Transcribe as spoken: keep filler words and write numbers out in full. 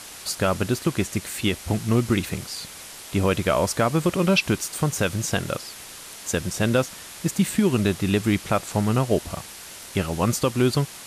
Ausgabe des Logistik vier Punkt null Briefings. Die heutige Ausgabe wird unterstützt von Seven Senders. Seven Senders ist die führende Delivery-Plattform in Europa. Ihre One-Stop-Lösung